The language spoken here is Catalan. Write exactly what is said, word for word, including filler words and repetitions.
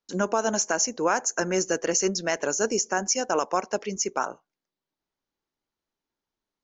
no poden estar situats a més de tres-cents metres de distància de la porta principal.